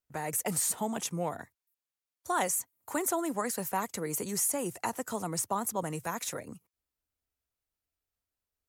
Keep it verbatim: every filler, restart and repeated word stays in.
bags, and so much more. Plus, Quince only works with factories that use safe, ethical, and responsible manufacturing.